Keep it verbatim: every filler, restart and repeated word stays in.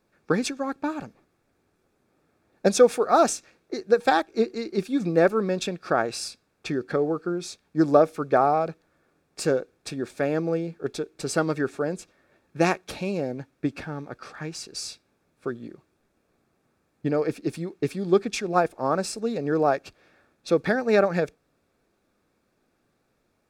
Braves are rock bottom. And so for us, it, the fact, if you've never mentioned Christ to your coworkers, your love for God, to, to your family, or to, to some of your friends, that can become a crisis for you. You know, if, if you if you look at your life honestly and you're like, so apparently I don't have